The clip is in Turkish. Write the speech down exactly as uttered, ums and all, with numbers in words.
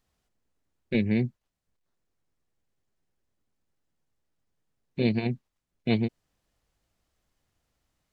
Hı hı. Hı hı. Hı hı.